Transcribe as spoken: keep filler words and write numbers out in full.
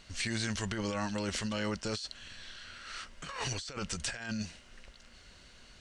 confusing for people that aren't really familiar with this. We'll set it to ten.